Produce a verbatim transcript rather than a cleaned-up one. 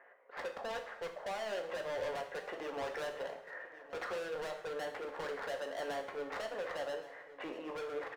Supports requiring General Electric to do more dredging. Between roughly nineteen forty-seven and nineteen seventy-seven, G E released